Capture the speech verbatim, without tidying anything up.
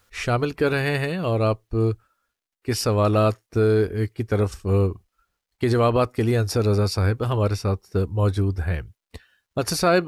شامل کر رہے ہیں اور آپ کے سوالات کی طرف کے جوابات کے لیے انصر رضا صاحب ہمارے ساتھ موجود ہیں۔ انصر صاحب،